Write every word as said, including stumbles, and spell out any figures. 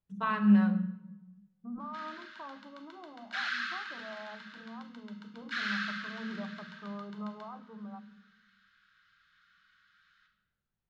Fan. Ma non so, secondo me, eh, diciamo che alcuni anni effettivamente non ha fatto musica, ha fatto il nuovo album,